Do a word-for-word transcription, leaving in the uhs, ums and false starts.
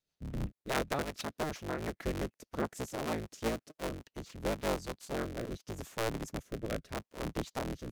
Ja, David, ich habe ja schon angekündigt, praxisorientiert und ich würde sozusagen, weil ich diese Folge diesmal vorbereitet habe und dich da nicht